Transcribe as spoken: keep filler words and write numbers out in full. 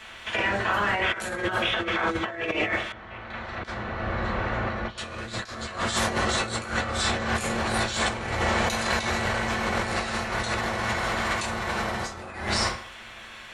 Stand by for resumption from thirty meters.